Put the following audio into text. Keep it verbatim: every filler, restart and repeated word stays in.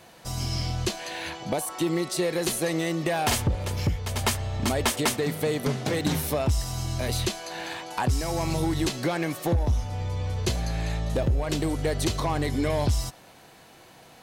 Baski mi qere zëngen da. Might give they favor pity fuck. I know I'm who you gunning for. That one dude that you can't ignore.